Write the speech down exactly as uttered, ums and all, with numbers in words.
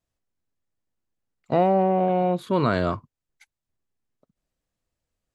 ああ、そうなんや。